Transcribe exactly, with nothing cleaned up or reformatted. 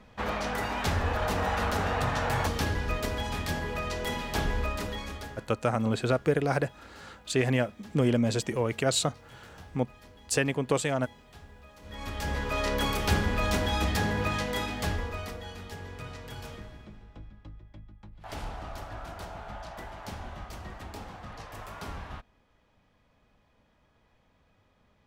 Että hän oli sisäpiirilähde siihen ja no ilmeisesti oikeassa, mutta se niin kuin tosiaan, että